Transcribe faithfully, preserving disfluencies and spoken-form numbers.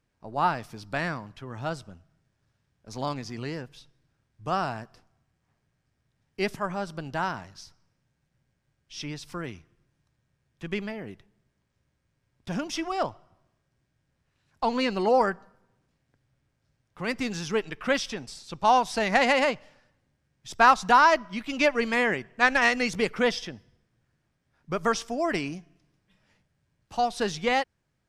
A wife is bound to her husband as long as he lives. But if her husband dies, she is free to be married to whom she will. Only in the Lord. Corinthians is written to Christians. So Paul's saying, hey, hey, hey, your spouse died, you can get remarried. Now, now it needs to be a Christian. But verse forty, Paul says, yet